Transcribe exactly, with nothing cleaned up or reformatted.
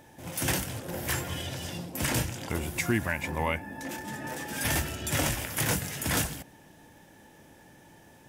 There's a tree branch in the way.